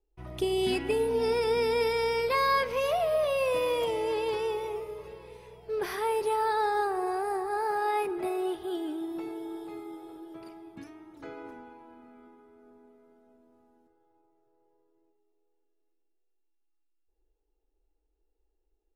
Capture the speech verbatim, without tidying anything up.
कि दिल अभी भरा नहीं।